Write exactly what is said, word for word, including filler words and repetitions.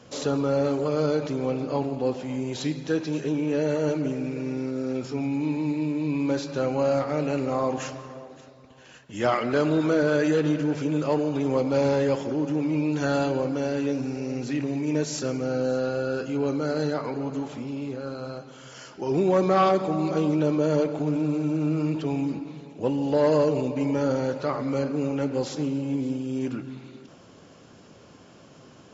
السماوات والأرض في ستة أيام ثم استوى على العرش يعلم ما يلج في الأرض وما يخرج منها وما ينزل من السماء وما يعرج فيها وهو معكم أينما كنتم والله بما تعملون بصير.